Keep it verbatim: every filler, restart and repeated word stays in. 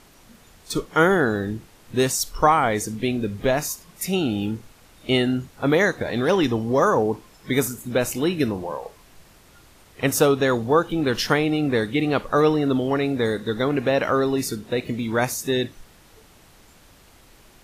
to earn this prize of being the best team in America and really the world, because it's the best league in the world. And so they're working, they're training, they're getting up early in the morning, they're they're going to bed early so that they can be rested.